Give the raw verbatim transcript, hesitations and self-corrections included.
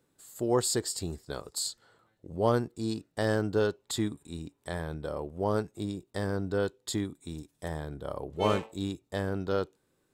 four sixteenth notes. One E and a two E and a one E and a two E and a one E and a